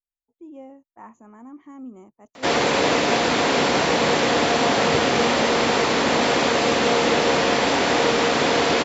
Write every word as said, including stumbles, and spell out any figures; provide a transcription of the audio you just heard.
دیگه بحث منم همینه. پس